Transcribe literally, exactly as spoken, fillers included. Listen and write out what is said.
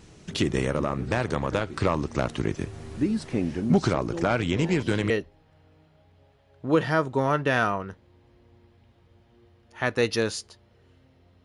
Türkiye'de yer alan Bergama'da krallıklar türedi. Bu krallıklar yeni bir dönemi would have gone down had they just